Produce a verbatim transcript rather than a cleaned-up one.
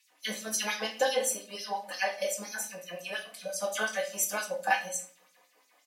El funcionamiento del silbido vocal es menos entendido que los otros registros vocales.